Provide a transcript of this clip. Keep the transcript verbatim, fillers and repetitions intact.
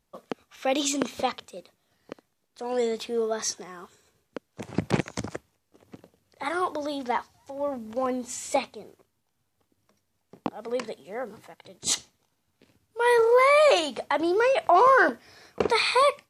Freddy's infected. It's only the two of us now. I don't believe that for one second. I believe that you're infected. My leg! I mean, my arm! What the heck?